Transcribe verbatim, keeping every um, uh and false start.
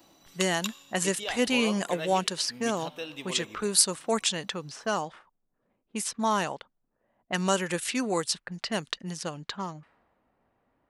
Then, as if pitying a want of skill, which had proved so fortunate to himself, he smiled, and muttered a few words of contempt in his own tongue.